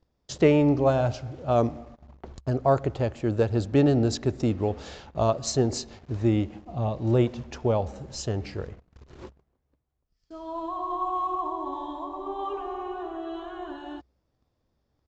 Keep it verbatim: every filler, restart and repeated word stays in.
stained glass um, and architecture that has been in this cathedral uh, since the uh, late twelfth century.